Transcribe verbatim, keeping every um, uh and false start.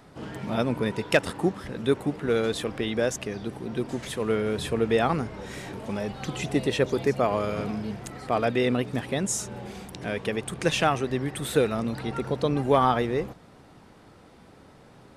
Voilà, donc on était quatre couples, deux couples sur le Pays Basque, deux, deux couples sur le, sur le Béarn. On a tout de suite été chapeautés par, euh, par l'abbé Émeric Merkens, euh, qui avait toute la charge au début tout seul, hein, donc il était content de nous voir arriver.